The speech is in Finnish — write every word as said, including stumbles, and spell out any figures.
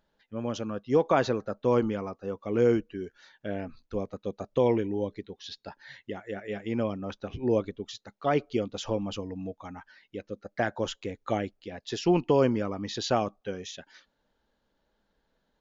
Ja mä voin sanoa, että jokaiselta toimialalta, joka löytyy ää, tuolta tuota, tolliluokituksesta ja, ja, ja Inoan noista luokituksista, kaikki on tässä hommassa ollut mukana, ja tota, tämä koskee kaikkia. Et se sun toimiala, missä sä oot töissä,